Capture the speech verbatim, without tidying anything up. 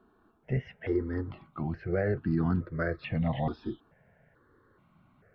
This payment goes well beyond mere generosity.